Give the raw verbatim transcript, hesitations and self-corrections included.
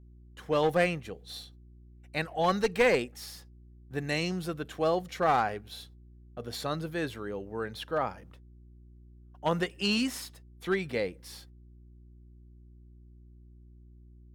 twelve angels, and on the gates the names of the twelve tribes of the sons of Israel were inscribed. On the east, three gates.